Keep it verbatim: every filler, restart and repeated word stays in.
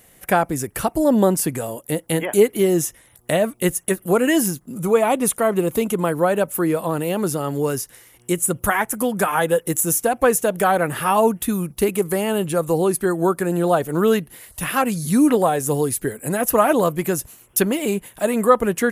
copies a couple of months ago, and, and yeah. it is it's it, what it is is the way I described it. I think in my write up for you on Amazon was it's the practical guide. It's the step by step guide on how to take advantage of the Holy Spirit working in your life, and really to how to utilize the Holy Spirit. And that's what I love, because to me, I didn't grow up in a church